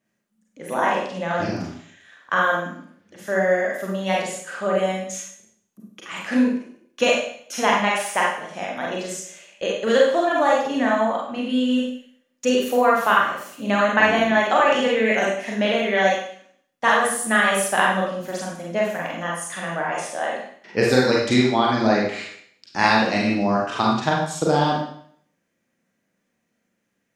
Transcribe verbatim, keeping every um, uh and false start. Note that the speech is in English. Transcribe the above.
is like, you know. Yeah. Um, for for me, I just couldn't, I couldn't get to that next step with him. Like it just, it, it was equivalent of like, you know, maybe date four or five, you know, and by then you're like, all right, either you're like committed or you're like, that was nice, but I'm looking for something different. And that's kind of where I stood. Is there like, do you want to like add any more context to that?